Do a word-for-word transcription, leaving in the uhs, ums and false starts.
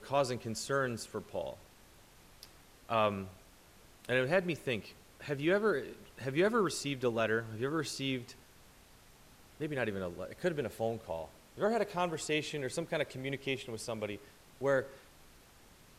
causing concerns for Paul. Um, and it had me think, have you ever have you ever received a letter? Have you ever received, maybe not even a letter, it could have been a phone call. Have you ever had a conversation or some kind of communication with somebody where